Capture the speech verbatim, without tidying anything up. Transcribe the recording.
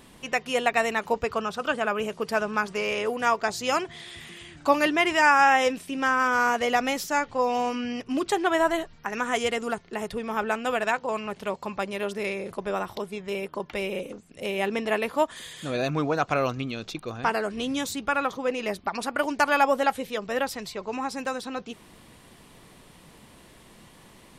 Aquí en la cadena COPE con nosotros, ya lo habréis escuchado en más de una ocasión, con el Mérida encima de la mesa, con muchas novedades. Además, ayer, Edu, las, las estuvimos hablando, ¿verdad?, con nuestros compañeros de COPE Badajoz y de COPE eh, Almendralejo. Novedades muy buenas para los niños, chicos, ¿eh? Para los niños y para los juveniles. Vamos a preguntarle a la voz de la afición. Pedro Asensio, ¿cómo os ha sentado esa noticia?